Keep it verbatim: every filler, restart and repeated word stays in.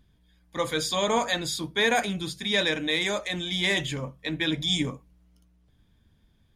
Profesoro en Supera Industria Lernejo en Lieĝo en Belgio.